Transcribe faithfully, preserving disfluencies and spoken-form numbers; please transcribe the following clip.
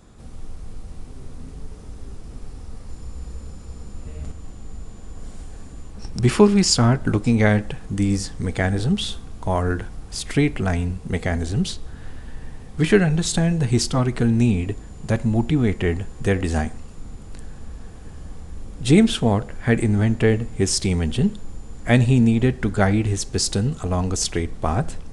Before we start looking at these mechanisms called straight line mechanisms, we should understand the historical need that motivated their design. James Watt had invented his steam engine, and he needed to guide his piston along a straight path